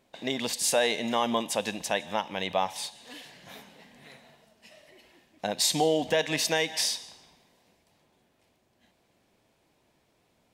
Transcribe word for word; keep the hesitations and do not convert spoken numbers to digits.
Needless to say, in nine months I didn't take that many baths. Uh, small, deadly snakes.